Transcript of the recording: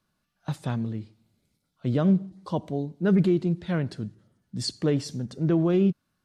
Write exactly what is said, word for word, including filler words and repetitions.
A family, a young couple navigating parenthood, displacement, and the way